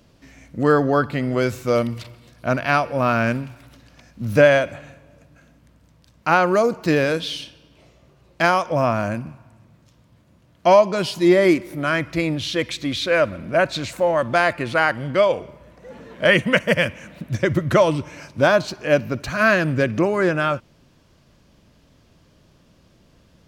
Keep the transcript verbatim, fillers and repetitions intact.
We're working with um, an outline that I wrote this outline August the eighth, nineteen sixty-seven. That's as far back as I can go. Amen. Because that's at the time that Gloria and I